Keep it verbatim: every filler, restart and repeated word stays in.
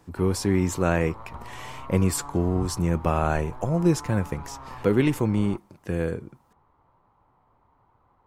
groceries like, any schools nearby, all these kind of things. But really for me, the